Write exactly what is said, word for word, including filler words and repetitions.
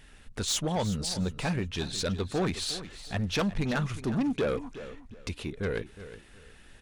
The swans and the carriages and the voice, and jumping out of the window, Dickie Urry.